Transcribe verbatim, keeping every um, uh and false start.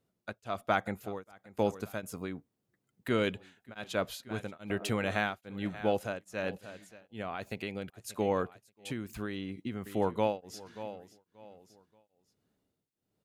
a tough back and forth, back and both defensively good matchups with an under two and a half. And you both had said, you know, I think England could score two, three, even four goals.